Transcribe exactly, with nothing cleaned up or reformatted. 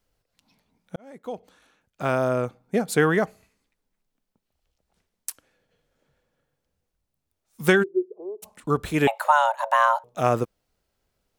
All right, cool. Uh, yeah, so here we go. There's this repeated quote about uh, the